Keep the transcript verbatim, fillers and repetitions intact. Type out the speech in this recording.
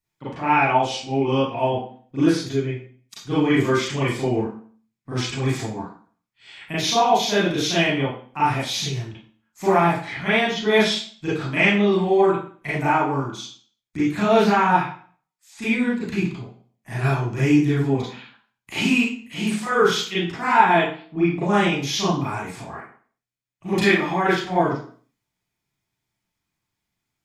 Got pride all swole up, all, but listen to me. Go away to verse twenty-four. Verse twenty-four. And Saul said unto Samuel, I have sinned, for I have transgressed the commandment of the Lord and thy words, because I feared the people and I obeyed their voice. He, he first, in pride, we blame somebody for it. I'm going to tell you the hardest part of